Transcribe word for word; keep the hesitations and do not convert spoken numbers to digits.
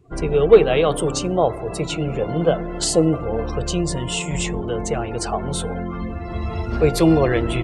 这个未来要做经贸府这群人的生活和精神需求的这样一个场所，为中国人去